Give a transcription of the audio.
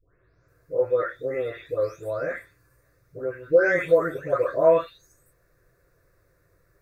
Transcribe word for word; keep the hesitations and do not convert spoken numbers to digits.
over any exposed water. But it is very important to cover all